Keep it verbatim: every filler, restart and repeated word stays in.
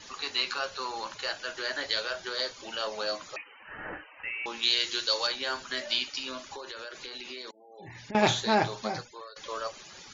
उनके देखा तो उनके अंदर जो है ना जगर जो है फूला हुआ है उनका। तो ये जो दवाइयाँ हमने दी थी उनको जगर के लिए वो उससे तो मतलब थोड़ा